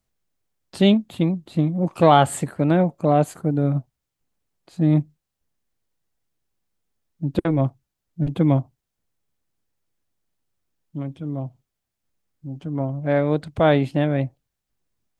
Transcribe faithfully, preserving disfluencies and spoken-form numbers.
Sim, sim, sim. O clássico, né? O clássico do. Sim, muito bom. Muito bom. Muito bom. Muito bom. É outro país, né, velho?